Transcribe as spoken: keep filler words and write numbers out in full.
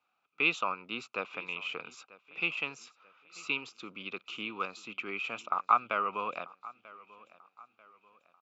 Based on these definitions, patience seems to be the key when situations are unbearable and